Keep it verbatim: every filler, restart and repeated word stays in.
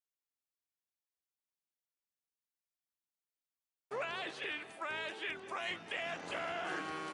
Crashing, crashing, break dancers!